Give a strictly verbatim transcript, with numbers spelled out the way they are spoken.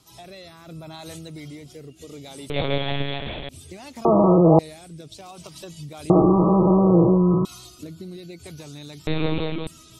अरे यार बना लेने वीडियो चुर गाड़ी दिमाग खराब है यार, जब से आओ तब से गाड़ी लगती मुझे देखकर जलने लगती।